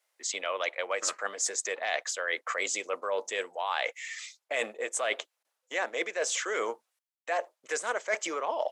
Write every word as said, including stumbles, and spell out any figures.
you know, like a white supremacist did X or a crazy liberal did Y. And it's like, yeah, maybe that's true. That does not affect you at all.